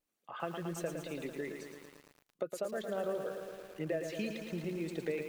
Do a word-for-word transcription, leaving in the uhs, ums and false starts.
one hundred seventeen degrees. But summer's not over, and as heat continues to bake